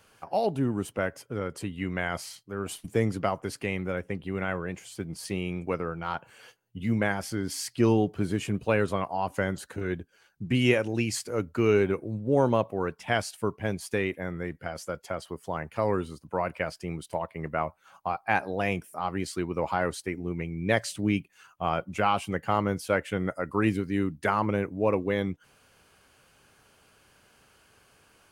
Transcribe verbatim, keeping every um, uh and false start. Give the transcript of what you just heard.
All due respect uh, to UMass, there were some things about this game that I think you and I were interested in seeing, whether or not UMass's skill position players on offense could be at least a good warm-up or a test for Penn State, and they passed that test with flying colors, as the broadcast team was talking about uh, at length, obviously with Ohio State looming next week. Uh, Josh in the comments section agrees with you. Dominant, what a win.